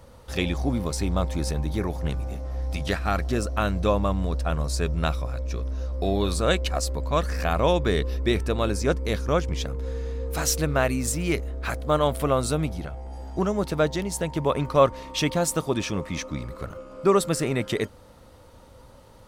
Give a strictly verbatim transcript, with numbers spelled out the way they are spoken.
خیلی خوبی واسه من توی زندگی رخ نمیده. دیگه هرگز اندامم متناسب نخواهد شد. اوضاع کسب و کار خرابه، به احتمال زیاد اخراج میشم. فصل مریضیه، حتما آنفولانزا میگیرم. اونا متوجه نیستن که با این کار شکست خودشونو پیشگویی میکنن. درست مثل اینه که